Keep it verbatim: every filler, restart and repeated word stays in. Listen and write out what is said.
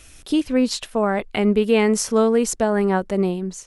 Keith reached for it and began slowly spelling out the names.